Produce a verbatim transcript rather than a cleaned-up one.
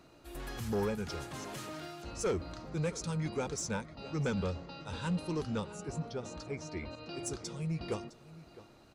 and more energized. So, the next time you grab a snack, remember, a handful of nuts isn't just tasty, it's a tiny gut